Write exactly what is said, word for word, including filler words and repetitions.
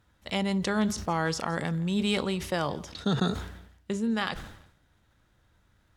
and endurance bars are immediately filled. Isn't that